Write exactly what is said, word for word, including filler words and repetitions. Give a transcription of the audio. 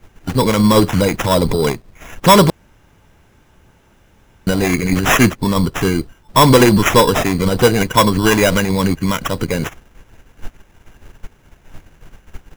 It's not going to motivate Tyler Boyd. Tyler Boyd in the league, and he's a suitable number two. Unbelievable slot receiver, and I don't think the Cardinals really have anyone who can match up against